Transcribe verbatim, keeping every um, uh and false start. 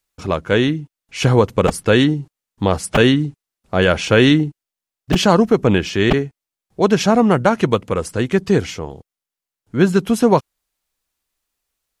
اخلاقی، شهوت پرستی، ماستی، عیاشۍ، د شاروپې په نشې او د شرم نه ډاکې بدپرستۍ کې تیر شو. وز د تو څه وخت